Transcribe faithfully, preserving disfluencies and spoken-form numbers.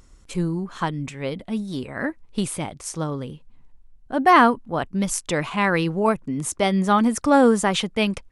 Two hundred a year, he said slowly. About what Mister Harry Wharton spends on his clothes, I should think.